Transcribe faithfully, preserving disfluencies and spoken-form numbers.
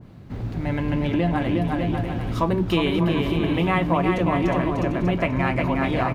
ทำไมมันมันมีเรื่องอะไรเรื่องอะไรเขาเป็นเกย์ที่มันมันไม่ง่ายพอที่จะมองจะจะไม่แต่งงานกับคนนี้หรอ